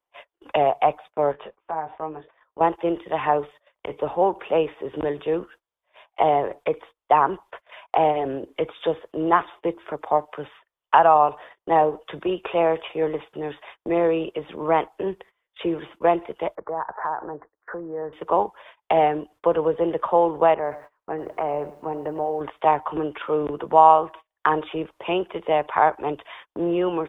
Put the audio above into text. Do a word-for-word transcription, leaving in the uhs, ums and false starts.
uh, expert, far from it, went into the house. It, the whole place is mildewed. Uh, it's damp. Um, it's just not fit for purpose at all. Now, to be clear to your listeners, Mary is renting. She was rented that apartment three years ago, um, but it was in the cold weather when uh, when the mould started coming through the walls, and she painted the apartment numerous